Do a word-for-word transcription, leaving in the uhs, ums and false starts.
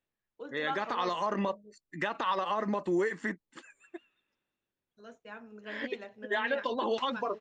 قلت هي بقى جت على خلاص. ارمط، جت على ارمط ووقفت. خلاص يا عم، نغني لك نغني يعني انت لك الله اكبر.